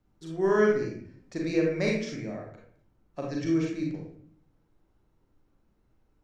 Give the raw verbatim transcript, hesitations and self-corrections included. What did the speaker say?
is worthy to be a matriarch of the Jewish people.